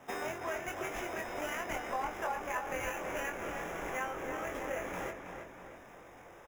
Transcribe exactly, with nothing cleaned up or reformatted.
Hey, we're in the kitchen with Pam at Lost Dog Cafe. Pam, now who is this?